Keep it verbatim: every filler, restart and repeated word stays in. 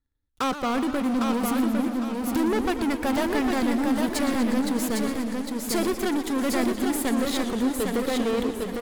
ఆ పాడుబడిన మ్యూజియంలో దుమ్ముపట్టిన కళాఖండాలను విచారంగా చూశాను. చరిత్రను చూడడానికి సందర్శకులు పెద్దగా లేరు.